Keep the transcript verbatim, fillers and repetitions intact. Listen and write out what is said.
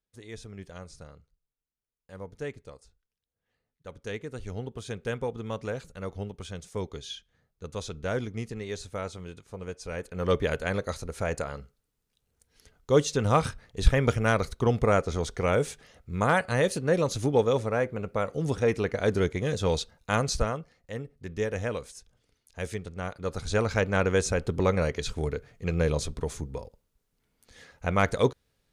de eerste minuut aanstaan. En wat betekent dat? Dat betekent dat je honderd procent tempo op de mat legt en ook honderd procent focus. Dat was er duidelijk niet in de eerste fase van de wedstrijd en dan loop je uiteindelijk achter de feiten aan. Coach Ten Hag is geen begenadigd kromprater zoals Cruijff, maar hij heeft het Nederlandse voetbal wel verrijkt met een paar onvergetelijke uitdrukkingen, zoals aanstaan en de derde helft. Hij vindt dat, na, dat de gezelligheid na de wedstrijd te belangrijk is geworden in het Nederlandse profvoetbal. Hij maakte ook